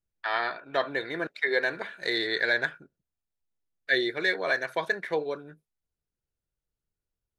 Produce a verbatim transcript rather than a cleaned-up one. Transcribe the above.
อ่าดอทหนึ่งนี่มันคืออันนั้นปะไออะไรนะไอเขาเรียกว่าอะไรนะฟอร์เซนโทรน